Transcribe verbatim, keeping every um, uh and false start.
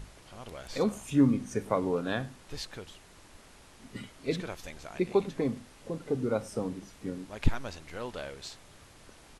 Hardware. É um filme que você falou, né? This could. This could have things that I need. Tem quanto tempo? Quanto que é a duração desse filme? Like hammers and drill dows.